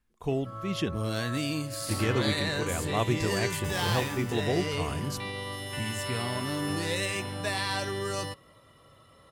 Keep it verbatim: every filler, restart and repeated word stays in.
called Vision. Together we can put our love into action to help people of all kinds. He's gonna make that